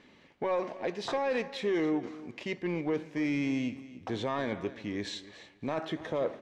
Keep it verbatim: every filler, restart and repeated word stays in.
Well, I decided to, keeping with the design of the piece, not to cut